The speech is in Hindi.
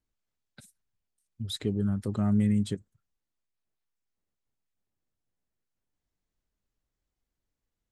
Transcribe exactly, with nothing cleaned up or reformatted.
उसके बिना तो काम ही नहीं चल।